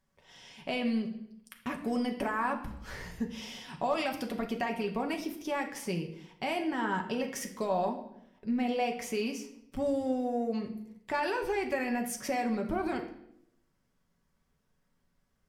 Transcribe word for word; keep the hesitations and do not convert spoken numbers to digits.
Ε, ακούνε τραπ. Όλο αυτό το πακετάκι λοιπόν έχει φτιάξει ένα λεξικό με λέξεις που καλό θα ήταν να τις ξέρουμε πρώτον